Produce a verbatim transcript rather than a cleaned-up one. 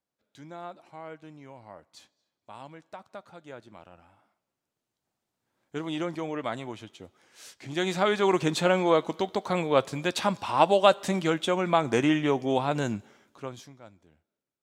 Do not harden your heart. 마음을 딱딱하게 하지 말아라. 여러분 이런 경우를 많이 보셨죠? 굉장히 사회적으로 괜찮은 것 같고 똑똑한 것 같은데 참 바보 같은 결정을 막 내리려고 하는 그런 순간들.